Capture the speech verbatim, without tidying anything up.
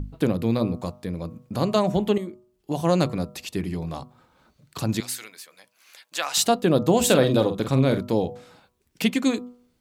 っていうのはどうなるのかっていうのがだんだん本当に分からなくなってきているような感じがするんですよね。じゃあ明日っていうのはどうしたらいいんだろうって考えると結局